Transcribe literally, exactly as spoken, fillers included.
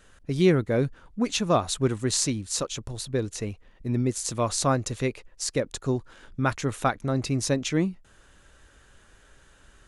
A year ago, which of us would have received such a possibility in the midst of our scientific, sceptical, matter-of-fact nineteenth century?